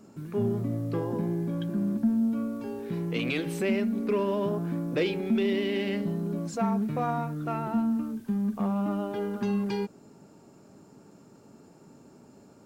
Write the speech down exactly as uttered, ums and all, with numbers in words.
Punto en el centro de inmensa faja.